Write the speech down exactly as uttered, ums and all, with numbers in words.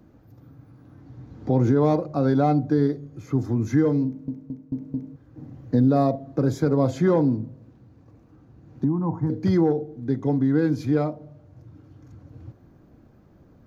por llevar adelante su función en la preservación de un objetivo de convivencia